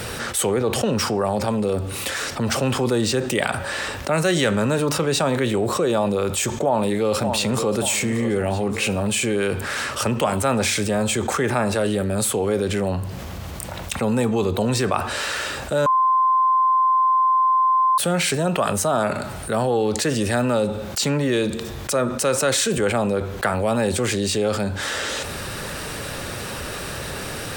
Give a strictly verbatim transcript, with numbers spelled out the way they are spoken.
所谓的痛处，然后他们的他们冲突的一些点。但是在也门呢，就特别像一个游客一样的去逛了一个很平和的区域，然后只能去很短暂的时间去窥探一下也门所谓的这种这种内部的东西吧。嗯，虽然时间短暂，然后这几天呢经历在在在视觉上的感官呢，也就是一些很